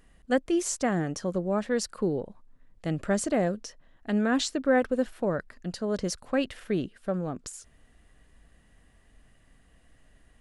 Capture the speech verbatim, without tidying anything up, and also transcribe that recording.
Let these stand till the water is cool, then press it out and mash the bread with a fork until it is quite free from lumps.